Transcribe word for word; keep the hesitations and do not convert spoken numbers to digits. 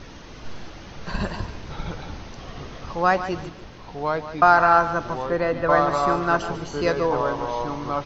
Хватит, Хватит два раза повторять, давай начнем нашу беседу.